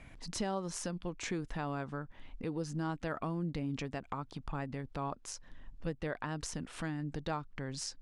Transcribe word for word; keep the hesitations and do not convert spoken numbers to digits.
To tell the simple truth, however, it was not their own danger that occupied their thoughts, but their absent friend, the doctor's.